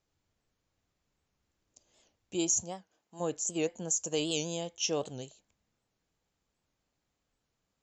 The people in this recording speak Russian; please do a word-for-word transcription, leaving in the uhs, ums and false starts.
песня мой цвет настроения черный